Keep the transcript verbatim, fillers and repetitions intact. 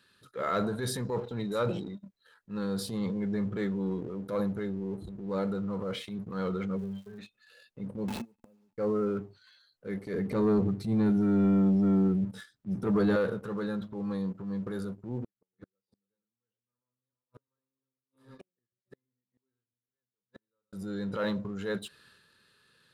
Há de haver sempre oportunidades e, na, assim, de emprego, o tal emprego regular das nove às cinco, não é? Ou das nove às seis, em que uma pessoa faz aquela, aque- aquela rotina de, de- de trabalhar, trabalhando para uma, para uma empresa pública. De entrar em projetos